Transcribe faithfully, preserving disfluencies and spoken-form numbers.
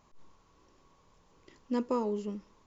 на паузу